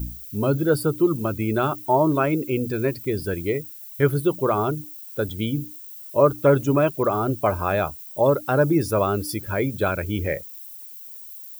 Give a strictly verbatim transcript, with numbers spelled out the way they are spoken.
मदरसतुल Medina online internet के ज़रिए हिफ्ज़ कुरान, तजवीद और तर्जुमा कुरान पढ़ाया और अरबी ज़बान सिखाई जा रही है।